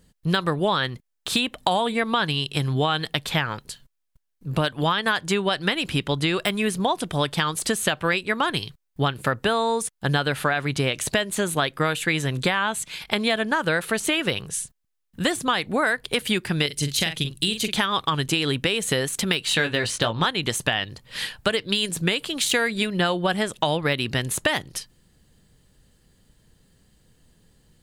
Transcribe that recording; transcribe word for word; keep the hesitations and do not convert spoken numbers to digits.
Number one, keep all your money in one account. But why not do what many people do and use multiple accounts to separate your money? One for bills, another for everyday expenses like groceries and gas, and yet another for savings. This might work if you commit to checking each account on a daily basis to make sure there's still money to spend, but it means making sure you know what has already been spent.